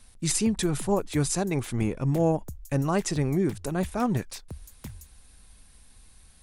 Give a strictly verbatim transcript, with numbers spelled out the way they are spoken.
You seem to have thought you're sending for me a more enlightening move than I found it.